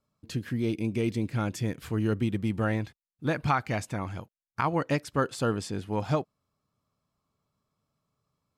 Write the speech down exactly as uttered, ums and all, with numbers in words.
to create engaging content for your B two B brand? Let Podcast Town help. Our expert services will help